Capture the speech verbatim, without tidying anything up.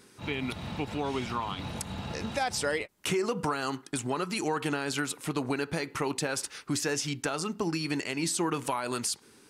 in before it was drawing. That's right. Caleb Brown is one of the organizers for the Winnipeg protest who says he doesn't believe in any sort of violence.